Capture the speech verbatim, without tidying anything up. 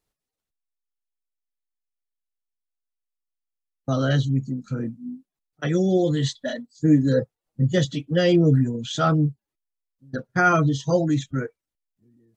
Father, as we conclude, pray all this then through the majestic name of your Son, in the power of this Holy Spirit,